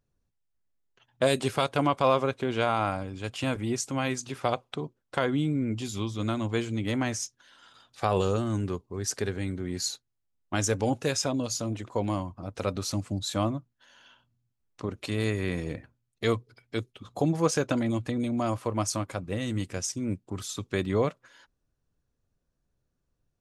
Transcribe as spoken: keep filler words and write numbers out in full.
É, de fato é uma palavra que eu já, já tinha visto, mas de fato caiu em desuso, né? Não vejo ninguém mais falando ou escrevendo isso. Mas é bom ter essa noção de como a tradução funciona, porque eu, eu, como você também não tem nenhuma formação acadêmica, assim, curso superior,